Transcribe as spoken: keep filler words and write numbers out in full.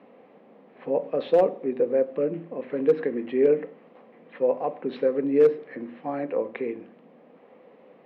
For assault with a weapon, offenders can be jailed for up to seven years and fined or caned.